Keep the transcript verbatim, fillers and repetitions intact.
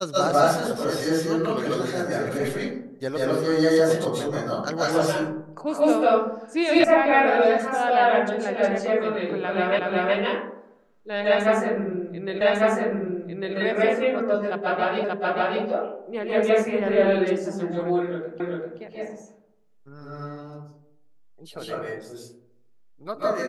las bases, pues es lo que nos deja al jefe, ya lo que ya se consume, ¿no? Algo así. Justo. Sí, o sea, claro, dejas toda la noche la cheve con la avena, la dejas en el gas en el refri, con todo tapadito, y al día siguiente ya le echas el yogur, lo que quieras. Híjole, pues... No te